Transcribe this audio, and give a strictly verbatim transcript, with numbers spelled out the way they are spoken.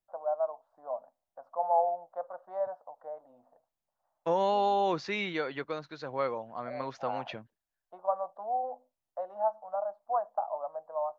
te voy a dar opciones. Es como un ¿qué prefieres o qué eliges? Oh, sí, yo, yo conozco ese juego. A mí me gusta Exacto. mucho. Y cuando tú elijas una respuesta, obviamente vamos